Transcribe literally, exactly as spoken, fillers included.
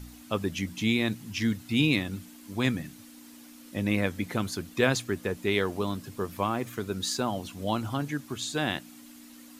of the Judean Judean women, and they have become so desperate that they are willing to provide for themselves one hundred percent